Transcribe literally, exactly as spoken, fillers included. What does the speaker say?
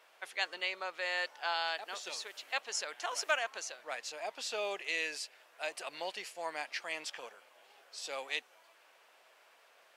I forgot the name of it. Uh, no, switch. Episode. Tell right. us about Episode. Right. So Episode is uh, it's a multi-format transcoder. So it